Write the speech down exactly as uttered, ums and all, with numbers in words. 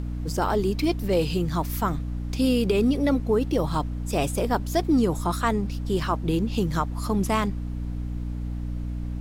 rõ lý thuyết về hình học phẳng, thì đến những năm cuối tiểu học, trẻ sẽ gặp rất nhiều khó khăn khi học đến hình học không gian.